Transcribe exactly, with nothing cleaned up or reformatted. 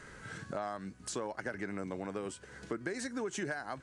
Um, so I got to get into one of those. But basically what you have